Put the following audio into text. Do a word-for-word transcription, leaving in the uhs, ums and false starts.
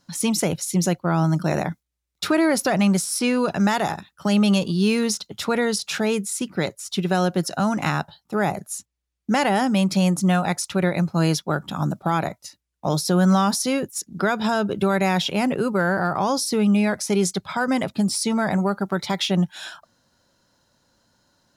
Seems safe. Seems like we're all in the clear there. Twitter is threatening to sue Meta, claiming it used Twitter's trade secrets to develop its own app, Threads. Meta maintains no ex-Twitter employees worked on the product. Also in lawsuits, Grubhub, DoorDash, and Uber are all suing New York City's Department of Consumer and Worker Protection